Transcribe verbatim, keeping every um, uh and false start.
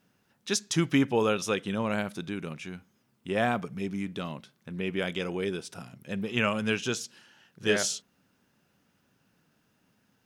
Just two people that it's like, you know what I have to do, don't you? Yeah, but maybe you don't. And maybe I get away this time. And, you know, and there's just this